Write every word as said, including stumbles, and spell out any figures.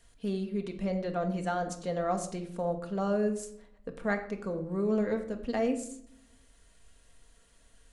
He who depended on his aunt's generosity for clothes, the practical ruler of the place.